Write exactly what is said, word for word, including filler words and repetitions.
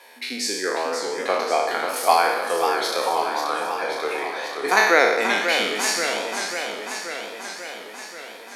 piece of your article, you talked about kind of five pillars to online pedagogy. If I grab any piece